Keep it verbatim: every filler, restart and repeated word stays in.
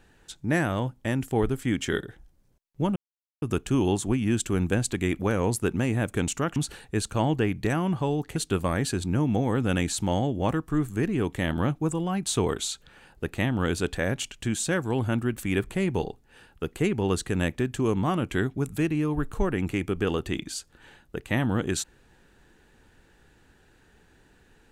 now and for the future. One of the tools we use to investigate wells that may have constructions is called a downhole. This device is no more than a small waterproof video camera with a light source. The camera is attached to several hundred feet of cable. The cable is connected to a monitor with video recording capabilities. The camera is